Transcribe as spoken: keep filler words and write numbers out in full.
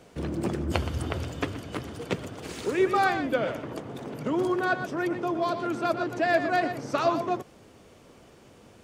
Reminder! Do not drink the waters of the Tevre south of